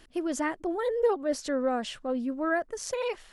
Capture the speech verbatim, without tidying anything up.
He was at the window, Mister Rush, while you were at the safe.